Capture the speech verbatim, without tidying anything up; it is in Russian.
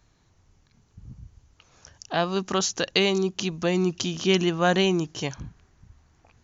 а вы просто эники беники ели вареники